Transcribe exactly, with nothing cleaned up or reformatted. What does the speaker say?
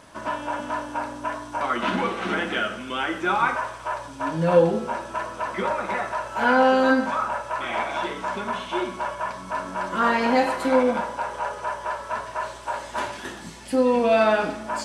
Are you a friend of my dog? No. Go ahead. Um. And shake some sheep. I have to to uh,